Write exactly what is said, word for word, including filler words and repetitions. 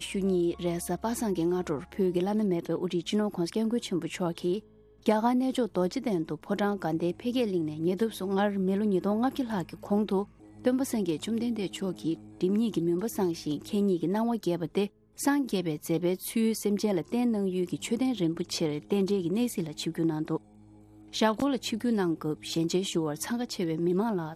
shuni re sapasang ge ngator phugilane mebe original khonskengu chimbu choki gyagane jo dojiden do podang gande pegelingne nyedup songar meluni dongakilha ki khongdo dombasange jumdende choki dimni gi member sangsin kenyi gi nawa gebate 상계배 제배 추 semjela ten능 유기 최대 렘부치를 덴제기 내실라 치규난도 샤고르 치규난급 현재 슈월 참가 체외 미만라